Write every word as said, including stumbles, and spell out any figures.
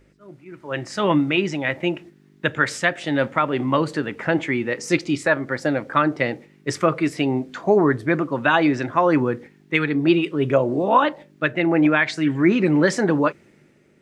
So beautiful and so amazing. I think the perception of probably most of the country that sixty-seven percent of content is focusing towards biblical values in Hollywood, they would immediately go, what? But then when you actually read and listen to what